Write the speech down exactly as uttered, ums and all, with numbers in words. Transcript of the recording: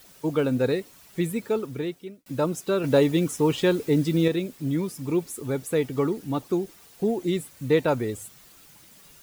ಅವುಗಳೆಂದರೆ physical break ಇನ್, dumpster diving, social engineering, news groups ವೆಬ್ಸೈಟ್ಗಳು ಮತ್ತು ಹೂ ಈಸ್ ಡೇಟಾಬೇಸ್.